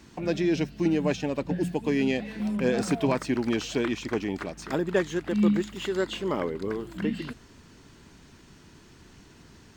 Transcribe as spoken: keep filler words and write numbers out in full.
Mam nadzieję, że wpłynie właśnie na taką uspokojenie sytuacji również jeśli chodzi o inflację. Ale widać, że te podwyżki się zatrzymały, bo w tej chwili